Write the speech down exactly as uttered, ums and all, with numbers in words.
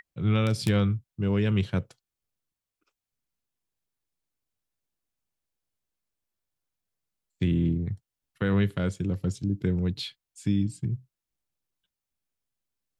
La oración, me voy a mi jato. Sí, fue muy fácil, la facilité mucho. Sí, sí.